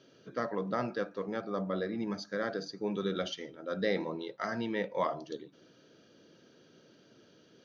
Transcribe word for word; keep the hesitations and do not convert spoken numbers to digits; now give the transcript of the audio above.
spettacolo Dante è attorniato da ballerini mascherati a seconda della scena, da demoni, anime o angeli.